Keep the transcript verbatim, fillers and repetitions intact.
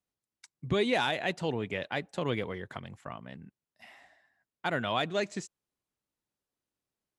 but yeah, I, I totally get, I totally get where you're coming from. And I don't know. I'd like to